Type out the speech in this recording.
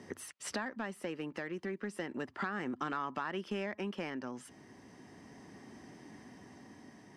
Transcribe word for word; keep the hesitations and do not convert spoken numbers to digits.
Start by saving thirty-three percent with Prime on all body care and candles.